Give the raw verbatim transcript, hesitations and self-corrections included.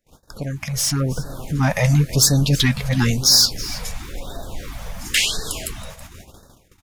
currently served by any passenger railway lines.